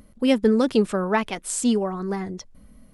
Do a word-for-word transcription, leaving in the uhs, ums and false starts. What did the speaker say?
We have been looking for a wreck at sea or on land.